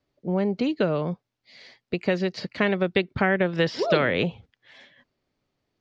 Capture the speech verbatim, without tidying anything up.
Wendigo, because it's kind of a big part of this Ooh. story.